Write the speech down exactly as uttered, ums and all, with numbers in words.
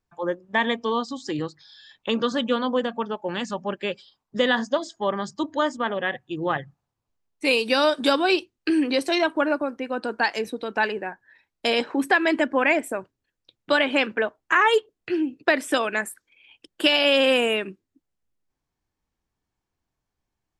poder darle todo a sus hijos. Entonces yo no voy de acuerdo con eso, porque de las dos formas tú puedes valorar igual. Sí, yo, yo voy, yo estoy de acuerdo contigo total, en su totalidad. Eh, justamente por eso. Por ejemplo, hay personas que